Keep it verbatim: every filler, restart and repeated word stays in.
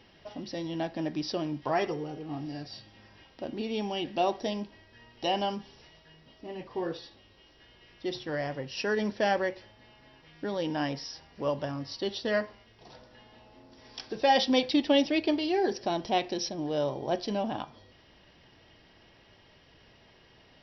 I'm saying you're not going to be sewing bridle leather on this. But medium weight belting, denim, and of course, just your average shirting fabric. Really nice, well-balanced stitch there. The Fashionmate two twenty-three can be yours. Contact us and we'll let you know how.